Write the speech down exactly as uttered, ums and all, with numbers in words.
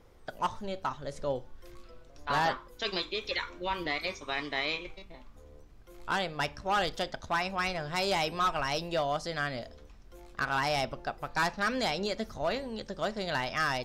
tặng óc như tỏ let's go là cho mình biết cái đạo quan đấy số bạn đấy ấy mày khoa để cho chặt khoai khoai đừng hay vậy mo lại anh vô xin nè à lại vậy bạc bạc cái nắm này anh như tới khỏi như tới khỏi khi lại ai